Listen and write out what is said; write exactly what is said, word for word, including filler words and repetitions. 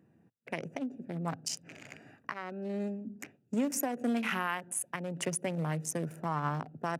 Okay, thank you very much. Um, you've certainly had an interesting life so far, but